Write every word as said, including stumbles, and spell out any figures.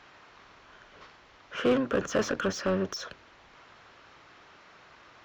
фильм принцесса красавица